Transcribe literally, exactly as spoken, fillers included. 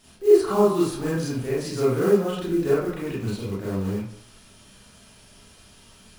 These causeless whims and fancies are very much to be deprecated, Mister Montgomery.